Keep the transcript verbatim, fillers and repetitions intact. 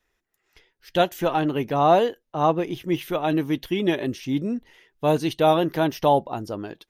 Statt für ein Regal habe ich mich für eine Vitrine entschieden, weil sich darin kein Staub ansammelt.